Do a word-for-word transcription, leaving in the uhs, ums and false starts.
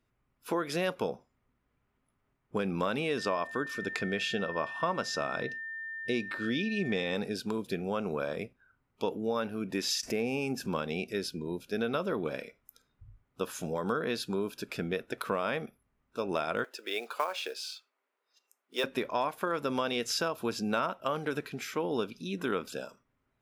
For example, when money is offered for the commission of a homicide, a greedy man is moved in one way, but one who disdains money is moved in another way. The former is moved to commit the crime, the latter to being cautious. Yet the offer of the money itself was not under the control of either of them.